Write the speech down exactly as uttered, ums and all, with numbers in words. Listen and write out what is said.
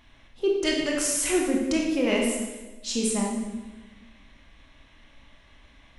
"He did look so ridiculous," she said.